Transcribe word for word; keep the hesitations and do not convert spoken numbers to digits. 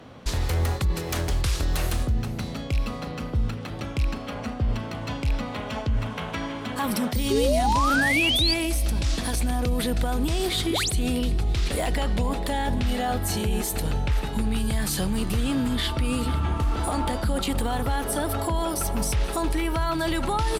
А внутри меня бурное действо, а снаружи полнейший штиль. Я как будто адмиралтейство, у меня самый длинный шпиль. Он так хочет ворваться в космос, он плевал на любой